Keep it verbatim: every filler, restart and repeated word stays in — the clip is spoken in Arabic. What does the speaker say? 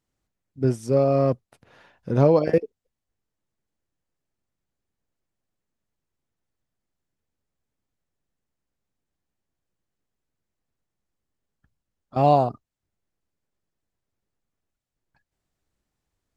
بالظبط. اللي هو ايه. اه